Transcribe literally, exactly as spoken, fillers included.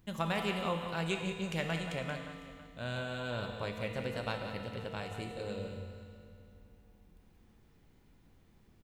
ขอแม่ทีนึงเอายืดยืดแขนมายืดแขนมาเออปล่อยแขนสบายสบายปล่อยแขนสบายสบายสิเออ